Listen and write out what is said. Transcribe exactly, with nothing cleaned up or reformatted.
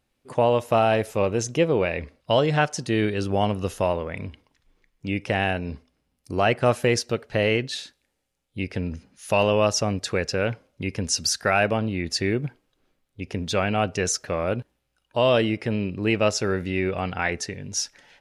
qualify for this giveaway. All you have to do is one of the following. You can like our Facebook page, you can follow us on Twitter, you can subscribe on YouTube, you can join our Discord, or you can leave us a review on iTunes.